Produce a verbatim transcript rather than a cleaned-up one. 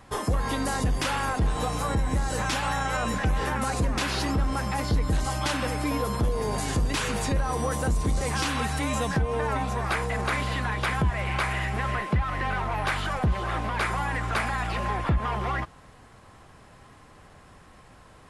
Working nine to five, but earning out of time. My ambition and my action are undefeatable. Listen to the words I speak, they truly feasible. Ambition, I got it. Never doubt that I won't show you. My grind is unmatchable. My work